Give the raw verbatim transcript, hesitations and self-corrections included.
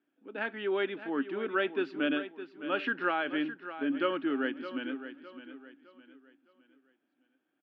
What the heck are you waiting for? Do it right this minute. Unless you're driving, then don't do it right this minute.